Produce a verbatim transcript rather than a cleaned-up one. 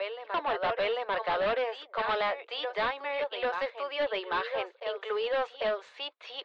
como el papel de marcadores, como la D-Dimer y los estudios de imagen, incluidos el C T